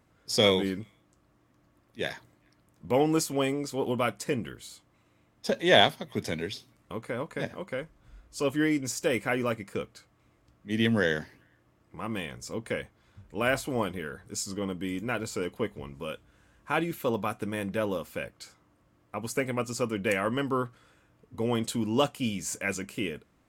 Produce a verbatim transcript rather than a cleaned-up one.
So, I mean, yeah. Boneless wings. What, what about tenders? T- yeah, I fuck with tenders. Okay, okay, yeah. okay. So if you're eating steak, how you like it cooked? Medium rare. My man's. Okay. Last one here. This is going to be not necessarily a quick one, but how do you feel about the Mandela effect? I was thinking about this other day. I remember going to Lucky's as a kid.